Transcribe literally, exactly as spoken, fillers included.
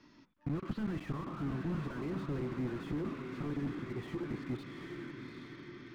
No obstant això, en algunes àrees la hibridació fa la identificació difícil.